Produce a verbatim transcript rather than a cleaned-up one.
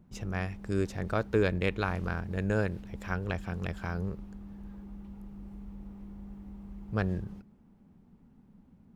ใช่ไหมคือฉันก็เตือนเดดไลน์มาเนิ่นๆหลายครั้งหลายครั้งหลายครั้งมัน